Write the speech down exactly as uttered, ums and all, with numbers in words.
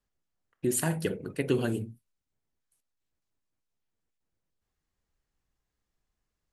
Thứ sáu chục cái tôi hơi